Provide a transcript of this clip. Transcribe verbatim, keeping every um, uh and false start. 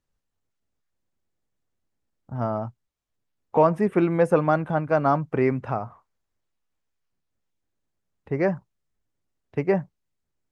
हाँ। कौन सी फिल्म में सलमान खान का नाम प्रेम था? ठीक है। ठीक है।